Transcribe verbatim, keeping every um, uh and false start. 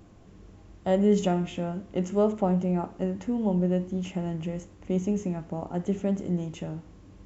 at this juncture it's worth pointing out that the two mobility challenges facing Singapore are different in nature